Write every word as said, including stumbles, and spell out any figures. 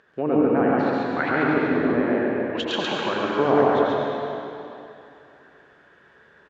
One of the nights, I hated the air was tossed by the flies.